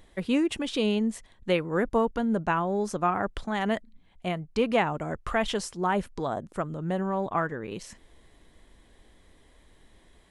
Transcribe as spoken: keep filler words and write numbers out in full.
They're huge machines. They rip open the bowels of our planet and dig out our precious lifeblood from the mineral arteries.